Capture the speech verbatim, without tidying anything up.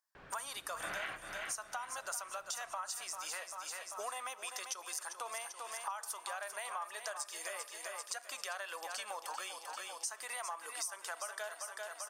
वहीं रिकवरी दर सत्तानवे दशमलव छह पाँच फीसदी है। पुणे में बीते चौबीस घंटों में आठ सौ ग्यारह नए मामले दर्ज किए गए, जबकि ग्यारह लोगों की मौत हो गई। सक्रिय मामलों की संख्या बढ़कर